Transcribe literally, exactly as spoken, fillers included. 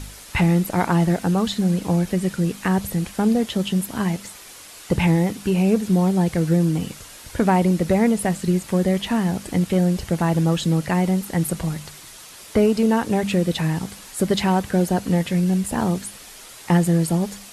Parents are either emotionally or physically absent from their children's lives. The parent behaves more like a roommate, providing the bare necessities for their child and failing to provide emotional guidance and support. They do not nurture the child, so the child grows up nurturing themselves. As a result,